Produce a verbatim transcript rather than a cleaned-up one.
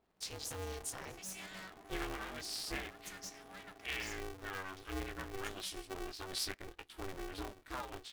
Change some of the insides. Yeah, when I was sick, and uh, I mean, I got my issues when I was, I was sick at twenty-one years old in college,